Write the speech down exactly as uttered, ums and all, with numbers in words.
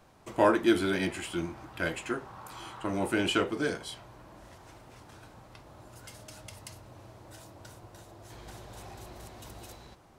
apart. It gives it an interesting texture. So I'm going to finish up with this.